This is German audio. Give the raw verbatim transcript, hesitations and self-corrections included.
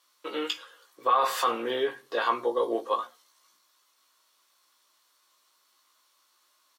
war van Mill der Hamburger Oper.